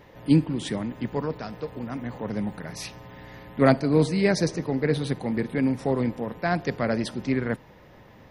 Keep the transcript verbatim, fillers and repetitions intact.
inclusión y, por lo tanto, una mejor democracia. Durante dos días, este Congreso se convirtió en un foro importante para discutir y